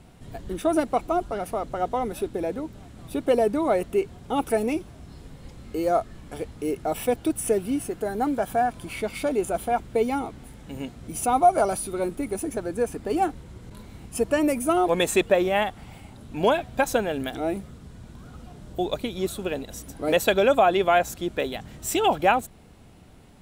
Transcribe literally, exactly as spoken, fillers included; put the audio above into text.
Une chose importante par rapport, par rapport à M. Pellado, M. Pellado a été entraîné et a, et a fait toute sa vie, c'est un homme d'affaires qui cherchait les affaires payantes. Mm-hmm. Il s'en va vers la souveraineté. Qu'est-ce que ça veut dire? C'est payant. C'est un exemple. Oui, mais c'est payant. Moi, personnellement, oui. oh, OK, il est souverainiste. Oui. Mais ce gars-là va aller vers ce qui est payant. Si on regarde